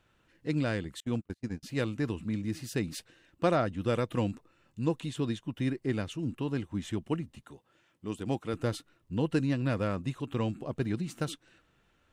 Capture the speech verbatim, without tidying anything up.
En la elección presidencial de dos mil dieciséis, para ayudar a Trump, no quiso discutir el asunto del juicio político. Los demócratas no tenían nada, dijo Trump a periodistas,